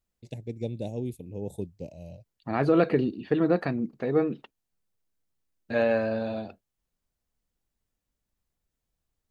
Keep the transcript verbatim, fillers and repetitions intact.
عملت حاجات جامده قوي، فاللي هو خد بقى. انا عايز اقول لك الفيلم ده كان تقريبا آه